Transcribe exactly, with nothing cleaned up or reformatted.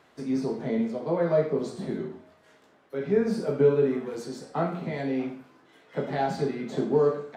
easel paintings, although I like those too. But his ability was his uncanny capacity to work